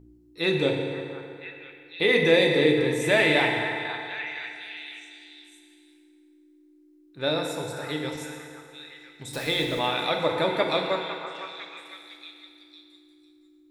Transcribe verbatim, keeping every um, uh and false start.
ايه ده؟ ايه ده ايه ده ايه ده ازاي يعني؟ لا يا اسطى، مستحيل يا اسطى. مستحيل، ده مع اكبر كوكب اكبر.